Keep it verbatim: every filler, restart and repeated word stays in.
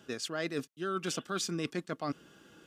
this, right? If you're just a person they picked up on